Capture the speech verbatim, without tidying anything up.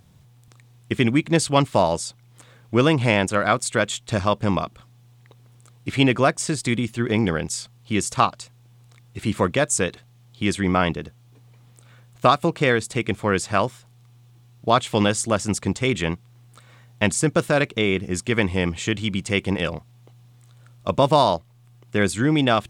If in weakness one falls, willing hands are outstretched to help him up. If he neglects his duty through ignorance, he is taught. If he forgets it, he is reminded. Thoughtful care is taken for his health, watchfulness lessens contagion, and sympathetic aid is given him should he be taken ill. Above all, there is room enough